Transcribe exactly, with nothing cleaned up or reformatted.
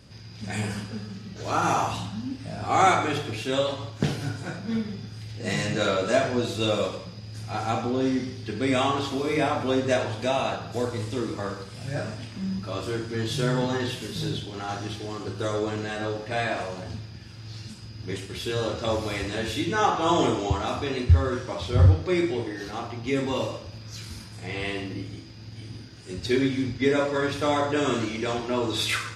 Wow. Yeah. All right, Miss Priscilla. And uh, that was, uh, I, I believe, to be honest with you, I believe that was God working through her. Yeah. Because there's been several instances when I just wanted to throw in that old towel. And Miss Priscilla told me, and she's not the only one. I've been encouraged by several people here not to give up. And until you get up there and start doing it, you don't know the strength.